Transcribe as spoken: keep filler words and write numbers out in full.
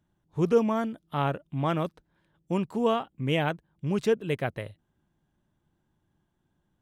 ᱦᱩᱫᱟᱹᱢᱟᱱ ᱟᱨ ᱢᱟᱱᱚᱛ ᱩᱱᱠᱩᱣᱟᱜ ᱢᱮᱭᱟᱫᱽ ᱢᱩᱪᱟᱹᱫ ᱞᱮᱠᱟᱛᱮ